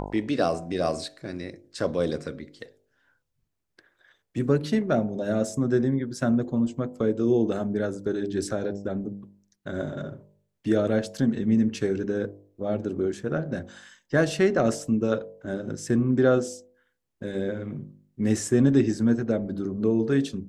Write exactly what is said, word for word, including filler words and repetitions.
Bir biraz birazcık hani çabayla tabii ki. Bir bakayım ben buna ya. Aslında dediğim gibi seninle konuşmak faydalı oldu. Hem biraz böyle cesaretlendim. Ee, bir araştırayım. Eminim çevrede vardır böyle şeyler de. Ya şey de aslında e, senin biraz e, mesleğine de hizmet eden bir durumda olduğu için